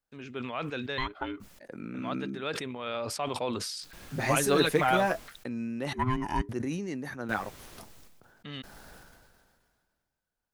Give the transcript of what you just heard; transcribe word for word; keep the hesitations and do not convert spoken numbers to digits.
مش بالمعدل ده. المعدل دلوقتي م- صعب خالص. بحس وعايز ان اقول لك مع الفكره ان احنا قادرين ان احنا نعرف. مم.